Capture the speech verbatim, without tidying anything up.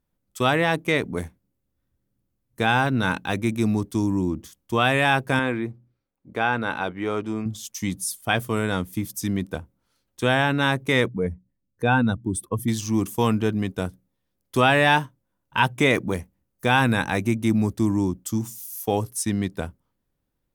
tụgharịa aka ekpe gaa na Agege Motor Road, tụgharịa aka nri gaa na Abiodun Street five hundred fifty meters, tụgharịa n'aka ekpe gaa na Post Office Road four hundred meters, tụgharịa aka ekpe gaa na Agege Motor Road two hundred forty meters.